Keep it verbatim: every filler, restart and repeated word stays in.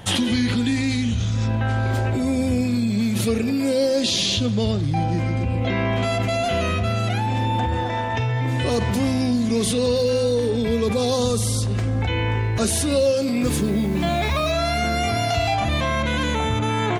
Stuvigli un vernesce mai a puro solo passa a sanno fu